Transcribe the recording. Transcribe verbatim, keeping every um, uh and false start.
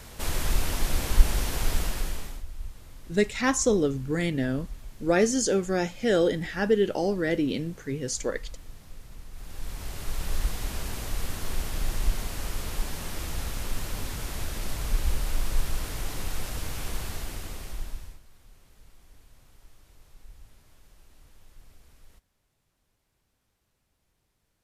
The castle of Breno rises over a hill inhabited already in prehistoric times.